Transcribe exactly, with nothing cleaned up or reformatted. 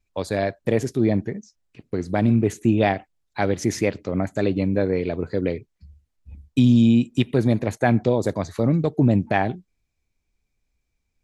O sea, tres estudiantes que pues van a investigar a ver si es cierto, ¿no? Esta leyenda de la bruja de Blair. Y, y pues mientras tanto, o sea, como si fuera un documental,